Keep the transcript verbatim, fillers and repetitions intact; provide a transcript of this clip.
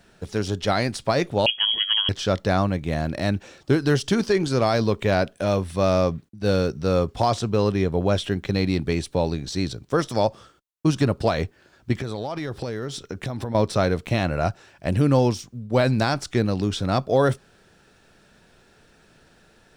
If there's a giant spike, well, it's shut down again. And there, there's two things that I look at of uh, the the possibility of a Western Canadian Baseball League season. First of all, who's going to play? Because a lot of your players come from outside of Canada, and who knows when that's going to loosen up, or if